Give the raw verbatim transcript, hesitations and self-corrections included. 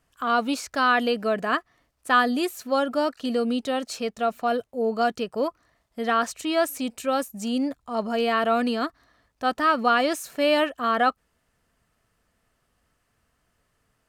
आविष्कारले गर्दा चालिस वर्ग किलोमिटर क्षेत्रफल ओगटेको राष्ट्रिय सिट्रस जिन अभयारण्य तथा बायोस्फेयर आरक